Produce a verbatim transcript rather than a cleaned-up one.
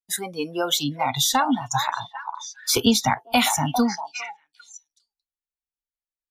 vriendin Josien naar de sauna te gaan. Ze is daar echt aan toe.